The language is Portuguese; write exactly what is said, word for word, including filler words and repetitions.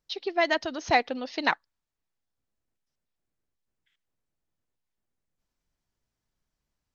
Acho que vai dar tudo certo no final.